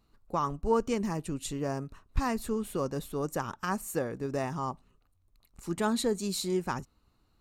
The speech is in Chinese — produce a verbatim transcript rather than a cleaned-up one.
广播电台主持人，派出所的所长 Arthur， 对不对哈？服装设计师、发